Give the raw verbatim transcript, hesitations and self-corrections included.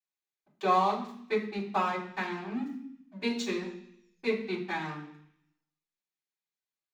Dogs, fifty-five pounds. Bitches, fifty pounds.